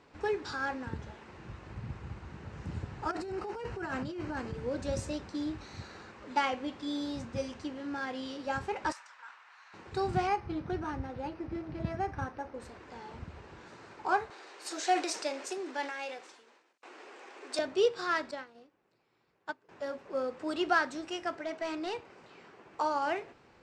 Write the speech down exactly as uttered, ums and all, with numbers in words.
बिल्कुल बाहर ना जाए। और जिनको कोई पुरानी बीमारी हो जैसे कि डायबिटीज़, दिल की बीमारी या फिर अस्थमा, तो वह बिल्कुल बाहर ना जाए क्योंकि उनके लिए वह घातक हो सकता है। और सोशल डिस्टेंसिंग बनाए रखें। जब भी बाहर जाएं अब पूरी बाजू के कपड़े पहने और